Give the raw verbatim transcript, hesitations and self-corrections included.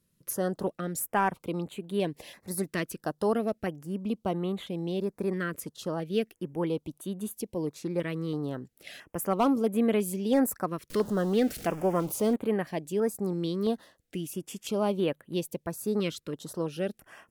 центру Амстар в Кременчуге, в результате которого погибли по меньшей мере тринадцать человек и более пятидесяти получили ранения. По словам Владимира Зеленского, в тот момент в торговом центре находилось не менее тысячи человек. Есть опасения, что число жертв